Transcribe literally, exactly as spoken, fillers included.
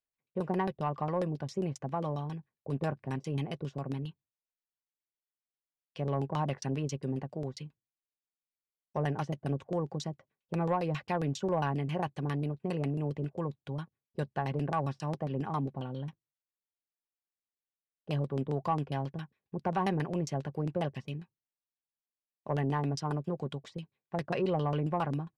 jonka näyttö alkaa loimuta sinistä valoaan, kun törkkään siihen etusormeni. Kello on kahdeksan viisikymmentäkuusi. Olen asettanut kulkuset ja Mariah Careyn suloäänen herättämään minut neljän minuutin kuluttua, jotta ehdin rauhassa hotellin aamupalalle. Keho tuntuu kankealta, mutta vähemmän uniselta kuin pelkäsin. Olen näemmä saanut nukutuksi, vaikka illalla olin varma,